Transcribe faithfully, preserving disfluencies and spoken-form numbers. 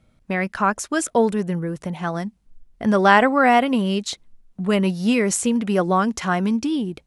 Mary Cox was older than Ruth and Helen, and the latter were at an age when a year seemed to be a long time indeed.